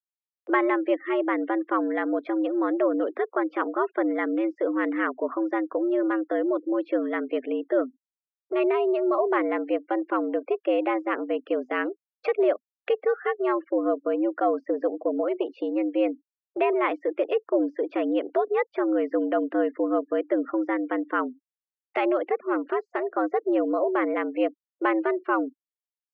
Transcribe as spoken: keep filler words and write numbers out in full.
Bàn làm việc hay bàn văn phòng là một trong những món đồ nội thất quan trọng góp phần làm nên sự hoàn hảo của không gian cũng như mang tới một môi trường làm việc lý tưởng. Ngày nay những mẫu bàn làm việc văn phòng được thiết kế đa dạng về kiểu dáng, chất liệu, kích thước khác nhau phù hợp với nhu cầu sử dụng của mỗi vị trí nhân viên, đem lại sự tiện ích cùng sự trải nghiệm tốt nhất cho người dùng đồng thời phù hợp với từng không gian văn phòng. Tại nội thất Hoàng Phát sẵn có rất nhiều mẫu bàn làm việc, bàn văn phòng,